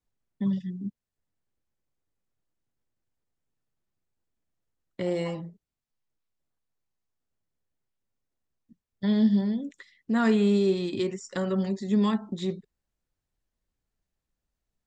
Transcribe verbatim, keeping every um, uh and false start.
Uhum. É. Uhum. Não, e eles andam muito de, mo de